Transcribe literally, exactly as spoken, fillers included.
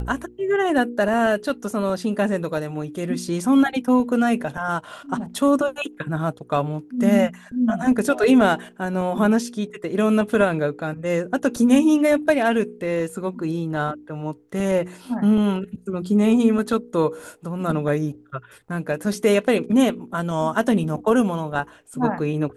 熱海ぐらいだったら、ちょっとその新幹線とかでも行けるし、そんなに遠くないから、あ、ちょうどいいかなとか思っうんて、あ、なんかちょっと今、あの、お話聞いてて、いろんなプランが浮かんで、あと記念品がやっぱりあるってすごくいいなって思って、はい。うん、その記念品もちょっとどんなのがいいか、なんか、そしてやっぱりね、あの、後に残るものがすごはい。くいいの